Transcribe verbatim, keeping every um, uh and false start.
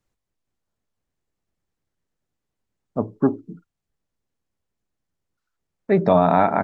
Então, a, a